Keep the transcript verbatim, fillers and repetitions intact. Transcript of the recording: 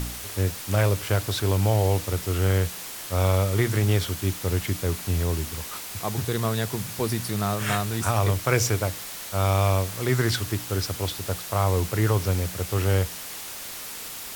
je najlepšie, ako si len mohol, pretože uh, lídri nie sú tí, ktorí čítajú knihy o lídroch. Alebo ktorí majú nejakú pozíciu na, na listike. Áno, presne tak. Uh, lídri sú tí, ktorí sa proste tak správajú prirodzene, pretože